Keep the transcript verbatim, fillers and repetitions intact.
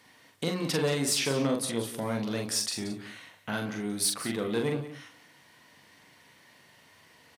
In today's show notes you'll find links to Andrew's Credo Living